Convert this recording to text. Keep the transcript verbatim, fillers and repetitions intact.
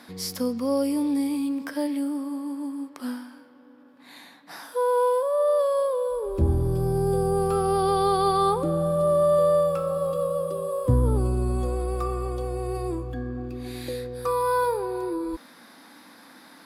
з тобою, ненька люба.